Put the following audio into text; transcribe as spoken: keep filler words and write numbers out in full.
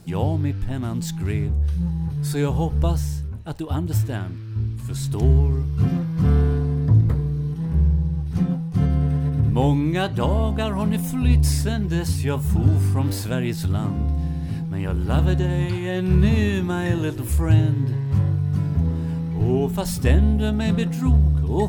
Jag med pennan skrev, så jag hoppas att du understand, förstår. Många dagar har ni flytt sen dess jag for från Sveriges land. Men jag lovar dig ännu, my little friend. Och fastän du mig bedrog och